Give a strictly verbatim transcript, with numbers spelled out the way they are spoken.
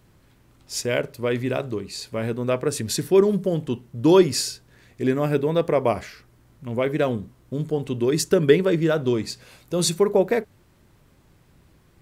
certo? Vai virar dois, vai arredondar para cima. Se for um ponto dois, ele não arredonda para baixo, não vai virar um. um ponto dois também vai virar dois. Então, se for qualquer